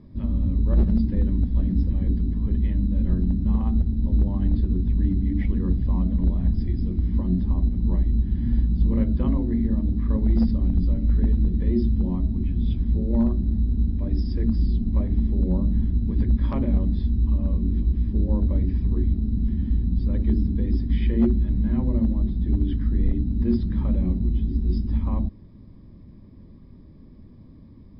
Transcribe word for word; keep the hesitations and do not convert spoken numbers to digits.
uh, reference datum planes that I have to put in that are not aligned to the three mutually orthogonal axes of front, top, and right. So what I've done over here on the Pro E side is I've created the base block, which is four by six by four with a cutout of four by three. So that gives the basic shape, and now what I want to do is create this cutout, which is this top